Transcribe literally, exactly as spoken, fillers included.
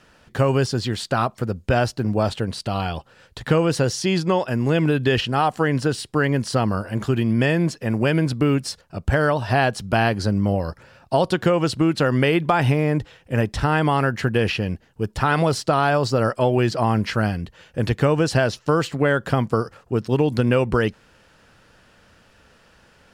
Tecovas is your stop for the best in Western style. Tecovas has seasonal and limited edition offerings this spring and summer, including men's and women's boots, apparel, hats, bags, and more. All Tecovas boots are made by hand in a time-honored tradition with timeless styles that are always on trend. And Tecovas has first wear comfort with little to no break.